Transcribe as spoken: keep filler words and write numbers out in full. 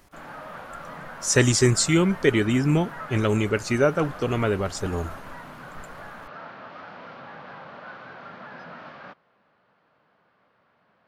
Se licenció en Periodismo en la Universidad Autónoma de Barcelona.